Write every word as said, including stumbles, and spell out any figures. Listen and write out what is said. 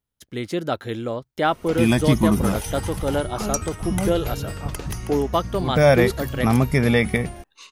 डिस्प्लेचेर दाखयल्लो त्या परस जो त्या प्रोडक्टाचो कलर आसा तो खूब डल आसा. पळोवपाक तो मात्तूय अट्रॅक्टिव्ह